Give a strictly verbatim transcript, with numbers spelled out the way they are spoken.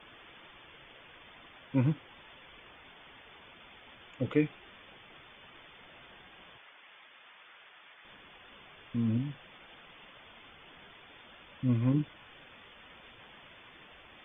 Mhm. Okay. Mhm. Mhm.